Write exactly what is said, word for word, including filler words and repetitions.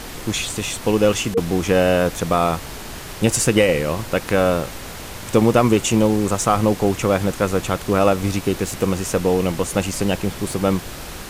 už jsi spolu delší dobu, že třeba něco se děje, jo, tak k tomu tam většinou zasáhnou koučové hnedka z začátku, hele, vyříkejte si to mezi sebou, nebo snaží se nějakým způsobem